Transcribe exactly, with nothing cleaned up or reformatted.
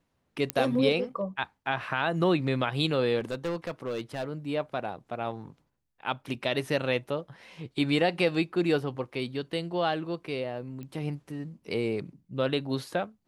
que Es muy también, rico. a- ajá, no, y me imagino, de verdad tengo que aprovechar un día para, para um, aplicar ese reto. Y mira que es muy curioso porque yo tengo algo que a mucha gente eh, no le gusta.